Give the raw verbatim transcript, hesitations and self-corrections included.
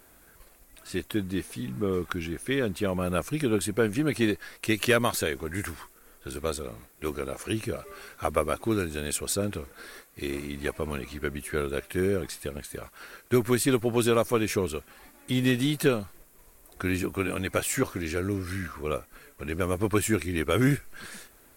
C'est un des films que j'ai fait entièrement en Afrique, donc c'est pas un film qui est, qui est, qui est à Marseille, quoi, du tout. Ça se passe donc en Afrique, à Bamako, dans les années soixante, et il n'y a pas mon équipe habituelle d'acteurs, et cetera, et cetera. Donc pour essayer de proposer à la fois des choses inédites, que les, qu'on n'est pas sûr que les gens l'ont vu, voilà. On est même à peu près sûr qu'il n'est pas vu,